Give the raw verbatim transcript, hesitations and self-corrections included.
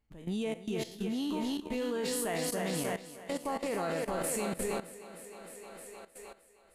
Companhia e as domingos pelas seis da manhã. A qualquer hora pode sempre